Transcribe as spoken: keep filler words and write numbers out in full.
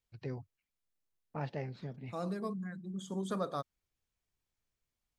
करते हो पास टाइम्स में अपने? हाँ देखो, मैं देखो शुरू से बता